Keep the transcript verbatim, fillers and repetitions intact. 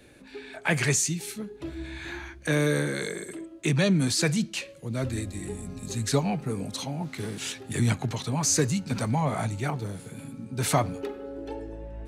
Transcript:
agressif euh, et même sadique. On a des, des, des exemples montrant qu'il y a eu un comportement sadique, notamment à l'égard de, de femmes.